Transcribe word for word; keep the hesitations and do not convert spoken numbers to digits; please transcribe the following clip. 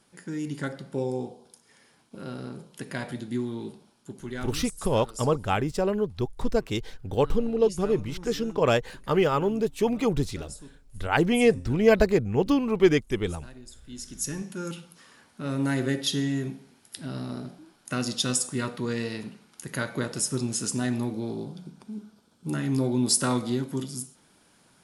или както по така е придобило популярност. প্রশিক্ষক আমার গাড়ি চালানোর দক্ষতাকে গঠনমূলকভাবে বিশ্লেষণ করায় আমি আনন্দে চমকে উঠেছিলাম। ড্রাইভিংয়ের দুনিয়াটাকে নতুন রূপে দেখতে পেলাম। най-вече тази част, която е така, която е свързана с най-много най-много носталгия.